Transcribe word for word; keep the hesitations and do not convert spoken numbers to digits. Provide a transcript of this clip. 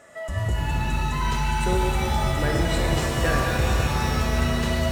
So my mission is done.